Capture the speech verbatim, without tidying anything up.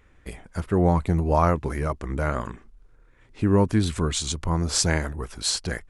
After walking wildly up and down, he wrote these verses upon the sand with his stick.